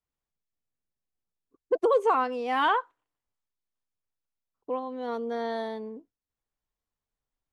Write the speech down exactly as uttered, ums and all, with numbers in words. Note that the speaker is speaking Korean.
또 장이야? 그러면은